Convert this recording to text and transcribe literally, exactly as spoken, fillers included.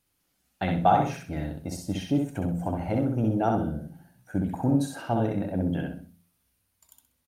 Ein Beispiel ist die Stiftung von Henry Nannen für die Kunsthalle in Emden.